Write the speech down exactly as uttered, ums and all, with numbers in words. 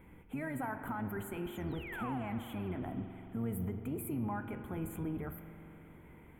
Here is our conversation with Kay Ann Schoeneman, who is the D C Marketplace leader.